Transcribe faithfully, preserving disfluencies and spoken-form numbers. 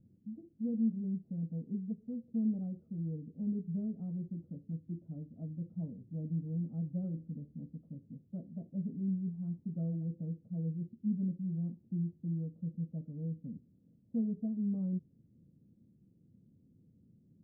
This red and green sample is the first one that I created, and it's very obviously Christmas because of the colors. Red and green are very traditional for Christmas, but that doesn't mean you have to go with those colors, if, even if you want these for your Christmas decorations. So with that in mind,